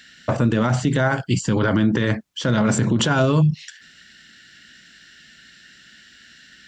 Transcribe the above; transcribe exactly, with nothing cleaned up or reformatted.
bastante básica y seguramente ya la habrás escuchado.